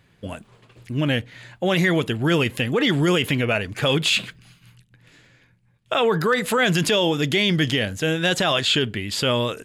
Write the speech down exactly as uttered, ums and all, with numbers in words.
want. I want to I want to hear what they really think. What do you really think about him, Coach? Oh, we're great friends until the game begins, and that's how it should be. So